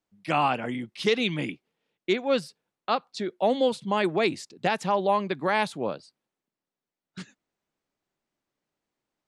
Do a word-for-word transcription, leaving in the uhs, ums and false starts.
God, are you kidding me? It was up to almost my waist. That's how long the grass was.